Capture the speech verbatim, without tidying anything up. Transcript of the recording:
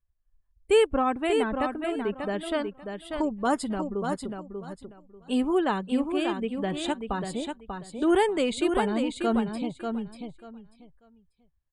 તે બ્રોડવે નાટકનું દિગ્દર્શન ખૂબ જ નબળું હતું. એવું લાગ્યું કે દિગ્દર્શક પાસે દૂરંદેશીપણાની કમી છે.